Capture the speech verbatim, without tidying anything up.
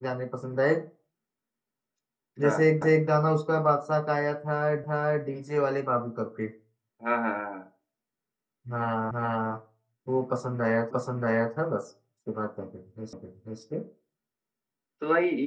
गाने पसंद आए। हाँ जैसे एक एक गाना उसका बादशाह का आया था था डीजे वाले बाबू कब के। हाँ हाँ हाँ। हाँ हाँ, वो पसंद आया था बस। उसके बाद क्या करेंगे, ऐसा करेंगे उसके। तो भाई